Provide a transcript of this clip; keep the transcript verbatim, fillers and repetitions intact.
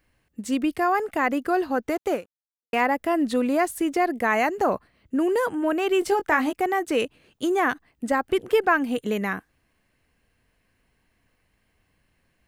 ᱡᱤᱵᱤᱠᱟᱣᱟᱱ ᱠᱟᱹᱨᱤᱜᱚᱞ ᱦᱚᱛᱮᱛᱮ ᱛᱮᱭᱟᱨ ᱟᱠᱟᱱ ᱡᱩᱞᱤᱭᱟᱥ ᱥᱤᱡᱟᱨ ᱜᱟᱭᱟᱱ ᱫᱚ ᱱᱩᱱᱟᱹᱜ ᱢᱚᱱᱮ ᱨᱤᱡᱷᱟᱹᱣ ᱛᱟᱦᱮᱸ ᱠᱟᱱᱟ ᱡᱮ ᱤᱧᱟᱹᱜ ᱡᱟᱹᱯᱤᱫ ᱜᱮ ᱵᱟᱝ ᱦᱮᱡ ᱞᱮᱱᱟ ᱾